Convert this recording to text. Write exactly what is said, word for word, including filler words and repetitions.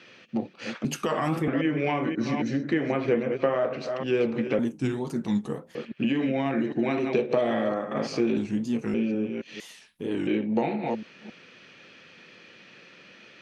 Bon, en tout cas, entre lui et moi, vu, vu que moi, j'aimais pas tout ce qui est brutalité et autres, donc euh, lui et moi, le courant n'était pas assez, je veux dire, euh, euh, bon.